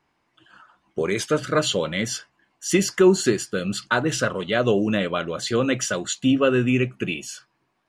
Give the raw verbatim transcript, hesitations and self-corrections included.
Por estas razones, Cisco Systems ha desarrollado una evaluación exhaustiva de directriz.